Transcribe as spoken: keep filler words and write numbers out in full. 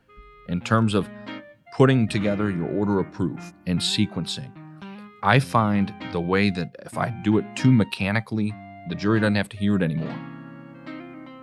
in terms of putting together your order of proof and sequencing. I find the way that if I do it too mechanically, the jury doesn't have to hear it anymore.